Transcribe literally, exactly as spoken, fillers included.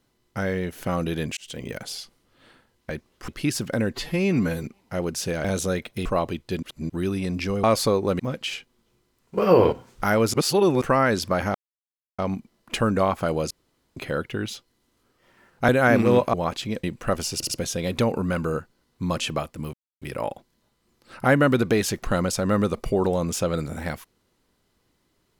I found it interesting, yes. A piece of entertainment, I would say, as like a probably didn't really enjoy. Also, let me much. Whoa! I was a little surprised by how um, turned off I was in characters. I, I'm mm. watching it. I preface this by saying I don't remember much about the movie at all. I remember the basic premise. I remember the portal on the seven and a half.